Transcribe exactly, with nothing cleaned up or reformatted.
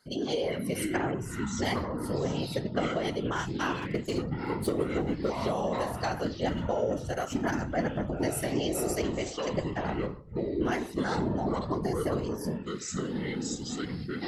fiscais, influência de campanha de marketing, sobre muitos jogos, casas de aposta, era para acontecer isso sem investigado. Mas não, não aconteceu isso.